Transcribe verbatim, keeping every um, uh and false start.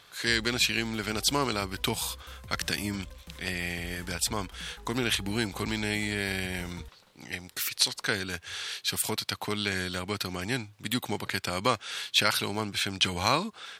בין השירים לבין עצמם, אלא בתוך הקטעים אה, בעצמם. כל מיני חיבורים, כל מיני אה, קפיצות כאלה, שהופכות את הכל אה, להרבה יותר מעניין, בדיוק כמו בקטע הבא, שייך לאומן בשם ג'והר,